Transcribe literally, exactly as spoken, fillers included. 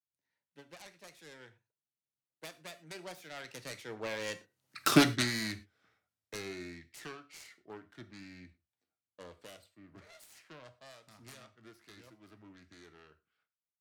the, the architecture, that, that Midwestern architecture where it could be a church or it could be a fast food restaurant. Uh-huh. Yeah. In this case, yep. It was a movie theater.